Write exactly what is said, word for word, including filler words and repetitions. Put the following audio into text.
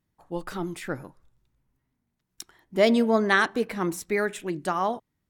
will come true. Then you will not become spiritually dull